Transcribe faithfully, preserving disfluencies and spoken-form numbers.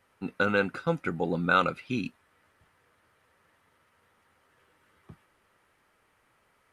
An uncomfortable amount of heat.